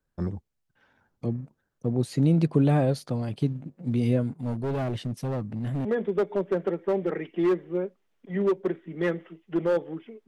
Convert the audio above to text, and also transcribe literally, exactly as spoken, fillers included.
عمله. طب طب والسنين دي كلها يا اسطى، ما اكيد بي- هي موجودة علشان سبب ان احنا. Aumento da concentração da riqueza e o aparecimento de novos